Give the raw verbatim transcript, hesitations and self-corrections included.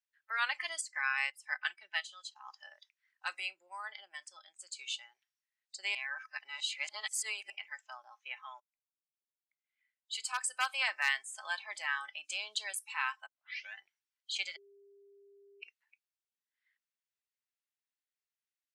Veronica describes her unconventional childhood of being born in a mental institution to the air in her Philadelphia home. She talks about the events that led her down a dangerous path of action. She did